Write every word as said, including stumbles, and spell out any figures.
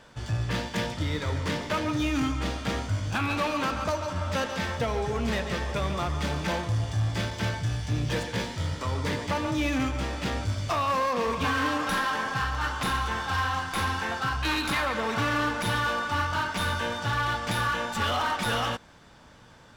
Get away from you. I'm gonna bolt the door, never come out no more. Just away from you. Oh, you. Terrible you.